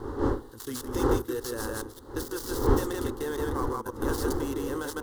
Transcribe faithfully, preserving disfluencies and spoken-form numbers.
And so you think that uh, this is a systemic problem, yes, it's